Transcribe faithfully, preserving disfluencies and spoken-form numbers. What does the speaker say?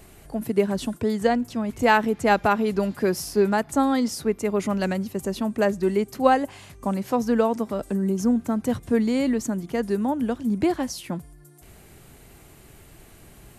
Confédération paysanne qui ont été arrêtés à Paris donc ce matin. Ils souhaitaient rejoindre la manifestation place de l'Étoile. Quand les forces de l'ordre les ont interpellés, le syndicat demande leur libération.